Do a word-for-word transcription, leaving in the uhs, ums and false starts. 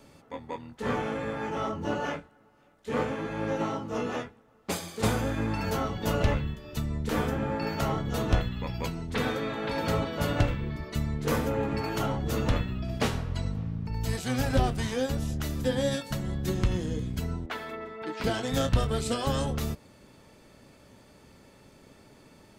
Bum bum, turn on the light, turn on the light, turn on the light, turn on the light, bum bum, turn on the light, turn on the light. Isn't it obvious every day? It's shining above us all.